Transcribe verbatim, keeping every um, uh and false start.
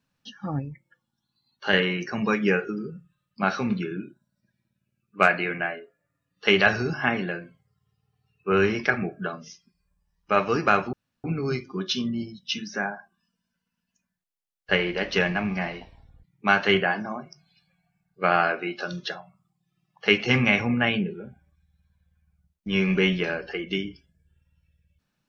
hỏi. Thầy không bao giờ hứa mà không giữ, và điều này thầy đã hứa hai lần với các mục đồng và với bà vú nuôi của Ginny Chuza. Thầy đã chờ năm ngày mà thầy đã nói, và vì thận trọng, thầy thêm ngày hôm nay nữa. Nhưng bây giờ thầy đi,